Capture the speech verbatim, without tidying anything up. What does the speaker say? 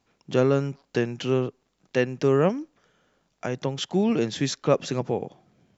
Jalan Tenteram Ai Tong School and Swiss Club Singapore